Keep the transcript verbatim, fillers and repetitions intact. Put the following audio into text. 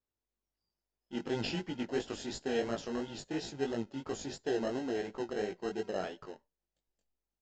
I principi di questo sistema sono gli stessi dell'antico sistema numerico greco ed ebraico.